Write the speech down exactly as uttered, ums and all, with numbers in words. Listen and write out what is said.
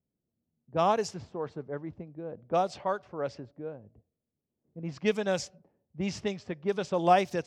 God is the source of everything good. God's heart for us is good. And He's given us these things to give us a life that